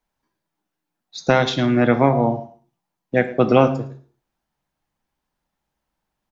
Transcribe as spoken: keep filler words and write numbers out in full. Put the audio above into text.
Stała się nerwowo, jak podlotek.